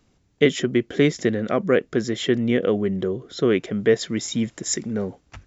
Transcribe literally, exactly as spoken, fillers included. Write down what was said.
IT should be placed in an upright position near A window so IT can best receive the signal